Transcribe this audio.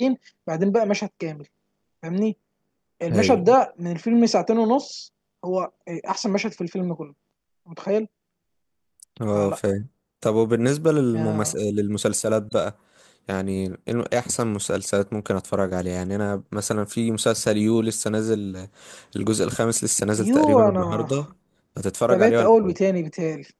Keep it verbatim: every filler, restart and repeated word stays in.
بعدين بقى مشهد كامل. فاهمني؟ المشهد ايوه ده من الفيلم ساعتين ونص، هو احسن مشهد في الفيلم كله. متخيل؟ اه فلا. فاهم. طب وبالنسبة للممس... يا للمسلسلات بقى، يعني ايه احسن مسلسلات ممكن اتفرج عليها؟ يعني انا مثلا في مسلسل يو لسه نازل، الجزء الخامس لسه نازل يو تقريبا انا النهارده. هتتفرج عليه تابعت ولا اول إيه؟ وتاني بتهيألي.